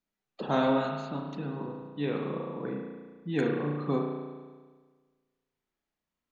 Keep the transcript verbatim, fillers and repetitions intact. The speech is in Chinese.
台湾桑钓叶蛾为叶蛾科